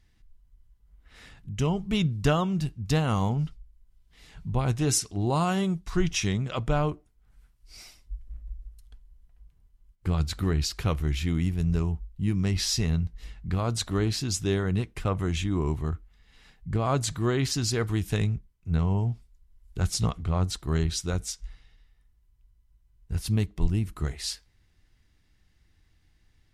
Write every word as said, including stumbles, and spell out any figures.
Don't be dumbed down by this lying preaching about God's grace covers you even though you may sin. God's grace is there and it covers you over. God's grace is everything. No, that's not God's grace. That's, that's make-believe grace.